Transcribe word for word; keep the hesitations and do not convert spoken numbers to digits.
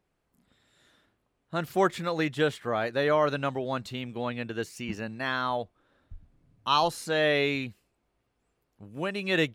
Unfortunately, just right. They are the number one team going into this season. Now, I'll say winning it